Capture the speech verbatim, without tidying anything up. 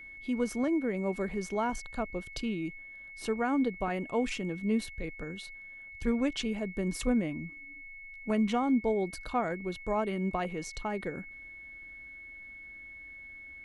He was lingering over his last cup of tea, surrounded by an ocean of newspapers, through which he had been swimming, when John Bold's card was brought in by his tiger.